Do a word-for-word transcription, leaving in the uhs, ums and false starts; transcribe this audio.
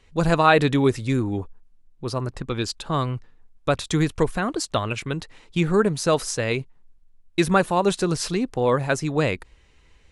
What have I to do with you?" was on the tip of his tongue, but to his profound astonishment he heard himself say, "Is my father still asleep, or has he waked?"